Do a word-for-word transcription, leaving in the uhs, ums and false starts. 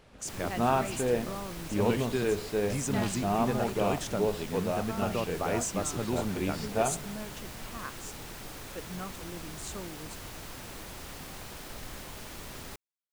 Znate i odnose se samo da Gospoda našega Isusa Hrista,